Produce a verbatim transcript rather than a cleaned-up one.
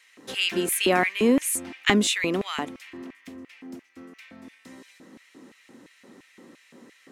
K V C R News, I'm Shireen Awad.